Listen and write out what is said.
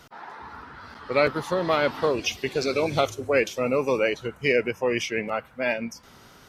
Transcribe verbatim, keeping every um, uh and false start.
But I prefer my approach because I don't have to wait for an overlay to appear before issuing my command.